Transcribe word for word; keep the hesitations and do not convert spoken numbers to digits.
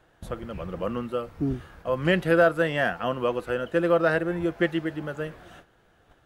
सकिन भनेर भन्नुहुन्छ। अब मेन ठेकेदार चाहिँ यहाँ आउनु भएको छैन, त्यसले गर्दाखेरि पनि यो पेटी पेटीमा चाहिँ